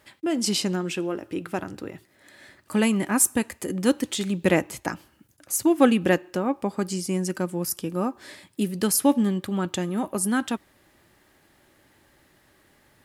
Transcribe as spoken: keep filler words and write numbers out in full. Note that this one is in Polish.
Będzie się nam żyło lepiej, gwarantuję. Kolejny aspekt dotyczy libretta. Słowo libretto pochodzi z języka włoskiego i w dosłownym tłumaczeniu oznacza